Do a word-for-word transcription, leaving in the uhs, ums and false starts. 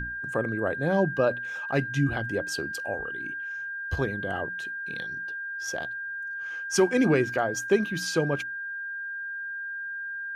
in front of me right now, but I do have the episodes already planned out and set. So anyways, guys, thank you so much